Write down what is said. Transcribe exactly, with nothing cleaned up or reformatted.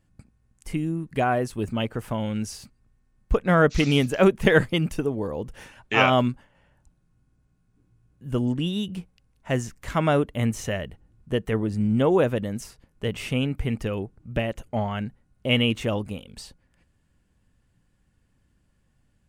two guys with microphones putting our opinions out there into the world. Yeah. Um, the league has come out and said that there was no evidence that Shane Pinto bet on N H L games.